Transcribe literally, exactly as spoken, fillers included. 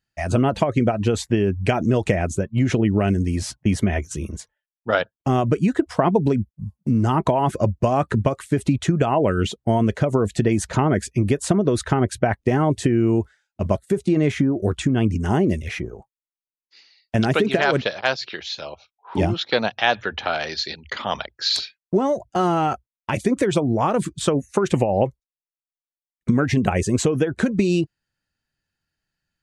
ads. I'm not talking about just the got milk ads that usually run in these these magazines. Right. Uh, but you could probably knock off a buck, buck fifty, two dollars on the cover of today's comics and get some of those comics back down to a buck fifty an issue or two ninety-nine an issue. And I but think you that have would, to ask yourself, who's yeah. going to advertise in comics? Well, uh, I think there's a lot of, so first of all, merchandising. So there could be